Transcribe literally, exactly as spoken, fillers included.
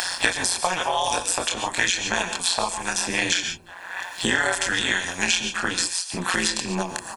Yet in spite of all that such a vocation meant of self-renunciation, year after year the mission priests increased in number.